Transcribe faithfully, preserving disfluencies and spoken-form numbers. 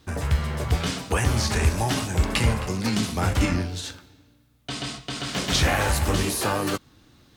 Wednesday morning, can't believe my ears. Jazz police all